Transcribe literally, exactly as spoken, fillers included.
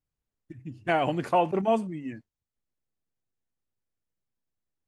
Ya onu kaldırmaz mı iyi?